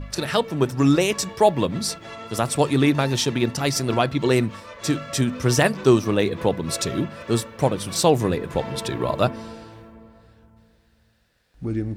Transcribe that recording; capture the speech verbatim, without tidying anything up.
It's going to help them with related problems, because that's what your lead magnet should be, enticing the right people in to, to present those related problems to. Those products would solve related problems to, rather. William